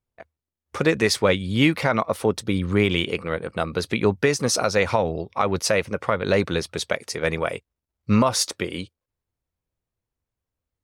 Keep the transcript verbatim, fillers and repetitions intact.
put it this way, you cannot afford to be really ignorant of numbers, but your business as a whole, I would say from the private labeler's perspective anyway, must be